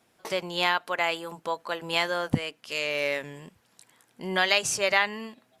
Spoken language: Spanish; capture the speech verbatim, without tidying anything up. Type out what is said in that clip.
tenía por ahí un poco el miedo de que no la hicieran